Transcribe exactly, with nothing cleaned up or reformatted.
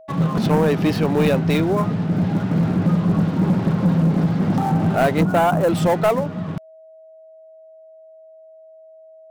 Son edificios muy antiguos. Aquí está el Zócalo.